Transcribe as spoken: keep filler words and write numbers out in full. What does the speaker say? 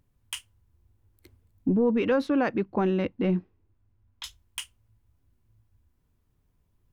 Buubi ɗo sula ɓikkon leɗɗe.